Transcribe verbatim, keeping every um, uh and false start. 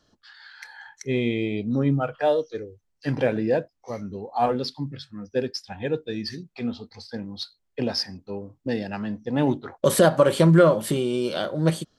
eh, muy marcado, pero en realidad cuando hablas con personas del extranjero te dicen que nosotros tenemos el acento medianamente neutro. O sea, por ejemplo, si un mexicano